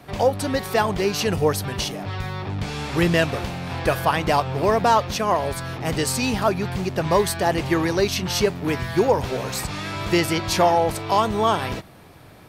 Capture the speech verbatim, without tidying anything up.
Ultimate Foundation Horsemanship. Remember, to find out more about Charles and to see how you can get the most out of your relationship with your horse, visit Charles online